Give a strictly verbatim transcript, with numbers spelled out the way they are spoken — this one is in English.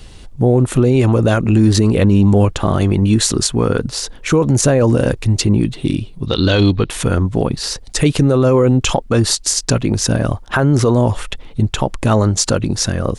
Mournfully, and without losing any more time in useless words. "Shorten sail there," continued he, with a low but firm voice. "Take in the lower and topmost studding sail. Hands aloft in top-gallant studding sails.